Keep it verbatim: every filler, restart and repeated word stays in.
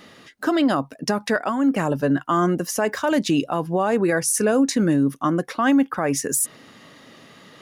Coming up, Doctor Owen Gallivan on the psychology of why we are slow to move on the climate crisis.